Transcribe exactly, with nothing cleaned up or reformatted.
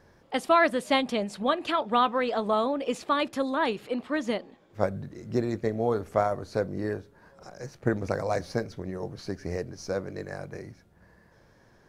As far as the sentence, one-count robbery alone is five to life in prison. If I get anything more than five or seven years, it's pretty much like a life sentence when you're over sixty, heading to seventy nowadays.